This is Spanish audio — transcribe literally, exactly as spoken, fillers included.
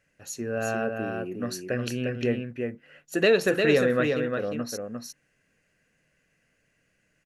la ciudad y no sé, tan limpia. Se debe ser fría, me imagino, pero no sé.